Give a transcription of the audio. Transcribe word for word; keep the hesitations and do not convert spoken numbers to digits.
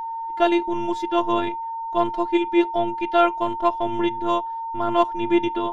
কালি উন্মোচিত হয় কণ্ঠশিল্পী অংকিতাৰ কণ্ঠ সমৃদ্ধ মানস নিবেদিত